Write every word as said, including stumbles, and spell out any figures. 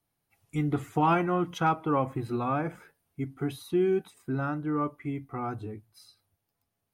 In the final chapter of his life, he pursued philanthropy projects.